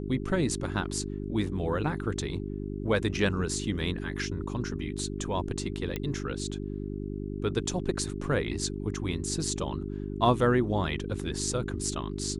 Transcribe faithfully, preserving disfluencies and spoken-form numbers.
we praise perhaps with more alacrity where the generous humane action contributes to our particular interest. But the topics of praise which we insist on are very wide of this circumstance.